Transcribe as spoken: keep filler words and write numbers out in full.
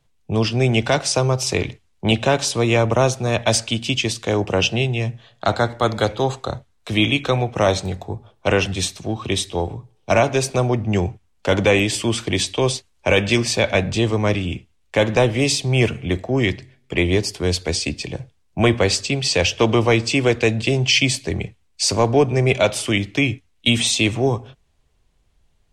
нужны не как самоцель, не как своеобразное аскетическое упражнение, а как подготовка к великому празднику, Рождеству Христову, радостному дню, когда Иисус Христос родился от Девы Марии, когда весь мир ликует, приветствуя Спасителя. Мы постимся, чтобы войти в этот день чистыми, свободными от суеты и всего,